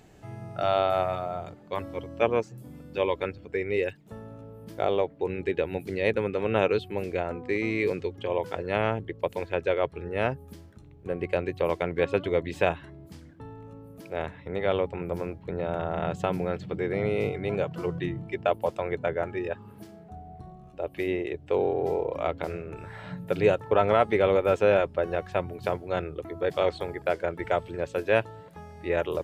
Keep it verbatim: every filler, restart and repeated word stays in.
uh, konverter colokan seperti ini ya. Kalaupun tidak mempunyai, teman-teman harus mengganti untuk colokannya, dipotong saja kabelnya dan diganti colokan biasa juga bisa. Nah ini kalau teman-teman punya sambungan seperti ini, ini nggak perlu di, kita potong, kita ganti ya, tapi itu akan terlihat kurang rapi kalau kata saya, banyak sambung-sambungan. Lebih baik langsung kita ganti kabelnya saja biar lebih